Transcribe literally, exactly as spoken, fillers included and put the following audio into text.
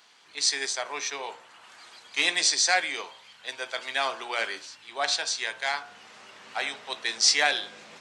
ese desarrollo que es necesario en determinados lugares. Y vaya si acá hay un potencial